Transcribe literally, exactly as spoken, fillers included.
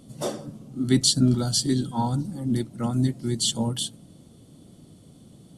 With sunglasses on and a brunette with shorts.